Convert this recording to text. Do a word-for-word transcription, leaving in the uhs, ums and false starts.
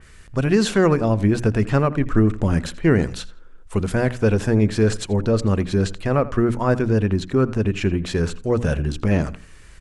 But it is fairly obvious that they cannot be proved by experience, for the fact that a thing exists or does not exist cannot prove either that it is good that it should exist or that it is bad.